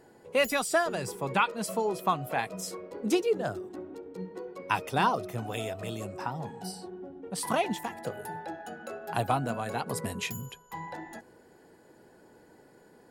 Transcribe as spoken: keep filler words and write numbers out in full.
Here's your service for Darkness Falls fun facts. Did you know? A cloud can weigh a million pounds. A strange factoid. I wonder why that was mentioned.